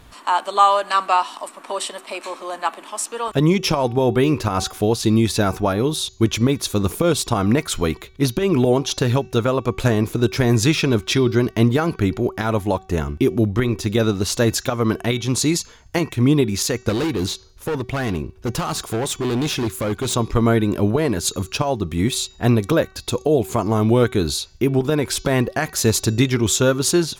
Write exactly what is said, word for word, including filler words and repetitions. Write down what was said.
Uh, the lower number of proportion of people who end up in hospital. A new child wellbeing task force in New South Wales, which meets for the first time next week, is being launched to help develop a plan for the transition of children and young people out of lockdown. It will bring together the state's government agencies and community sector leaders for the planning. The task force will initially focus on promoting awareness of child abuse and neglect to all frontline workers. It will then expand access to digital services